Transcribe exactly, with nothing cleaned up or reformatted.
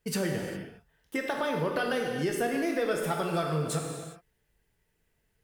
छैन। के तपाईँ होटललाई यसरी नै व्यवस्थापन गर्नुहुन्छ?